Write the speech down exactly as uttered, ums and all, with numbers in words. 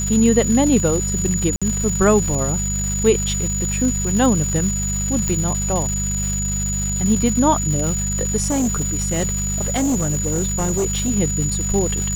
He knew that many votes had been given for Browborough, which, if the truth were known of them, would be knocked off. And he did not know that the same could be said of any one of those by which he had been supported.